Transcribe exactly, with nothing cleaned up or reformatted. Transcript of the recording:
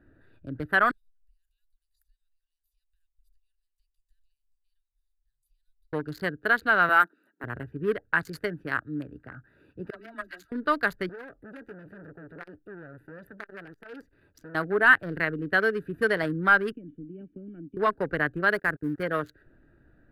Empezaron tuvo que ser trasladada para recibir asistencia médica. Y cambiamos de asunto. Castelló ya tiene centro cultural y de ocio. Esta tarde a las seis se inaugura el rehabilitado edificio de la Inmavi, que en su día fue una antigua cooperativa de carpinteros.